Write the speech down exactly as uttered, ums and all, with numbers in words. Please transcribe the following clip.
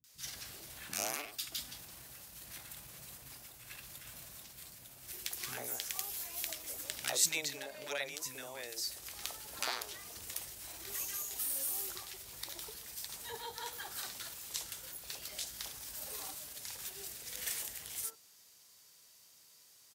I just need to know, what I need to know is,